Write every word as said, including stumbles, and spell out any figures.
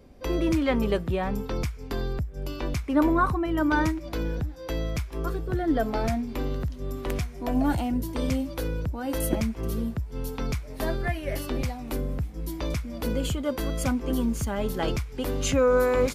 Hindi nila nilagyan. Tingnan mo nga kung may laman. Bakit walang laman? Oo nga, empty. Why it's empty? Siyempre, U S B lang. They should have put something inside like pictures.